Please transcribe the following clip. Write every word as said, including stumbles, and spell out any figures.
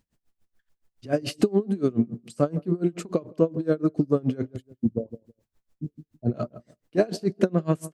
Ya işte onu diyorum. Sanki böyle çok aptal bir yerde kullanacakmış gibi. Hani gerçekten hasta